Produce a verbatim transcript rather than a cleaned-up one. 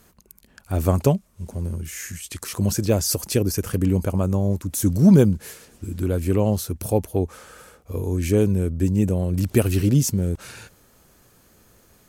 à vingt ans. Donc on, je, je commençais déjà à sortir de cette rébellion permanente, ou de ce goût même de, de la violence propre aux, aux jeunes baignés dans l'hypervirilisme.